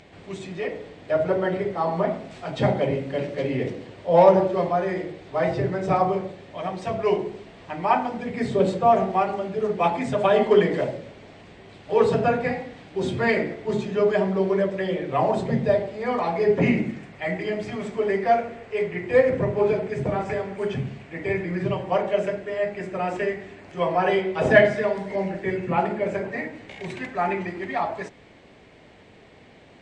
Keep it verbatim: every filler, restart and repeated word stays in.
कुछ चीजें डेवलपमेंट के काम में अच्छा करी कर, करी है। और जो हमारे वाइस चेयरमैन साहब और हम सब लोग हनुमान मंदिर की स्वच्छता और हनुमान मंदिर और बाकी सफाई को लेकर और सतर्क है। उसमें कुछ चीजों में हम लोगों ने अपने राउंड्स भी तय किए और आगे भी एनडीएमसी उसको लेकर एक डिटेल्ड प्रपोजल, किस तरह से हम कुछ डिटेल डिवीजन ऑफ वर्क कर सकते हैं, किस तरह से जो हमारे असेट्स हैं उनको हम डिटेल प्लानिंग कर सकते हैं, उसकी प्लानिंग लेके भी आपके